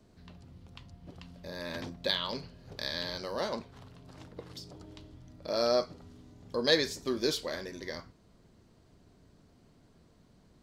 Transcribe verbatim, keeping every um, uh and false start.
And down. And around. Oops. Uh, or maybe it's through this way I needed to go.